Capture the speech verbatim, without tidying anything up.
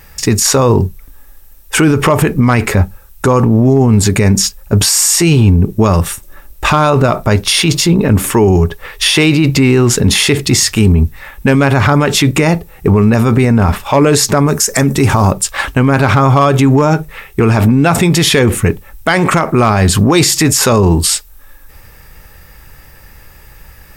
its soul. Through the prophet Micah, God warns against obscene wealth piled up by cheating and fraud, shady deals and shifty scheming. No matter how much you get, it will never be enough. Hollow stomachs, empty hearts. No matter how hard you work, you'll have nothing to show for it. Bankrupt lives, wasted souls.